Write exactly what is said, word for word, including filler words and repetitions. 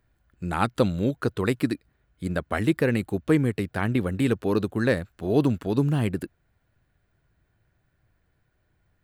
நாத்தம் மூக்க துளைக்குது. இந்த பள்ளிக்கரணை குப்பை மேட்டை தாண்டி வண்டியில போறதுக்குள்ள போதும் போதும்னு ஆயிடுது.